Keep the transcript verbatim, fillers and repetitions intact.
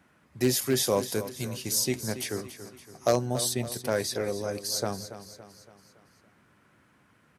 This resulted in his signature, almost synthesizer-like sound.